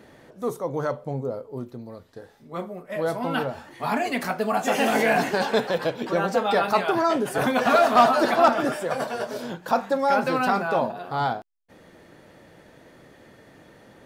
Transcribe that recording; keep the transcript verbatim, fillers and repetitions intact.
どうですか、ごひゃっぽんぐらい置いてもらって。ごひゃっぽん、え、ごひゃっぽんぐらい。悪いね、買ってもらっちゃってるわけ。いや、もちろん買ってもらうんですよ。買ってもらうんですよ。買ってもらうんですよ、ちゃんと。はい。